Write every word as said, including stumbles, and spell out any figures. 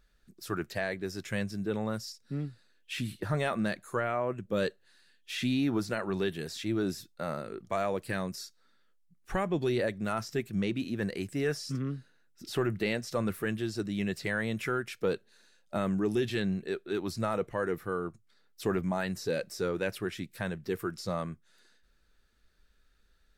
sort of tagged as a transcendentalist. Mm. She hung out in that crowd, but she was not religious. She was, uh, by all accounts, probably agnostic, maybe even atheist, mm-hmm. sort of danced on the fringes of the Unitarian Church, but um, religion, it, it was not a part of her sort of mindset. So that's where she kind of differed some.